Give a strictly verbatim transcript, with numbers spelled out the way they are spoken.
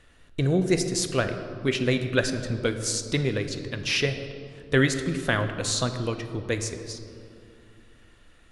In all this display, which Lady Blessington both stimulated and shared, there is to be found a psychological basis.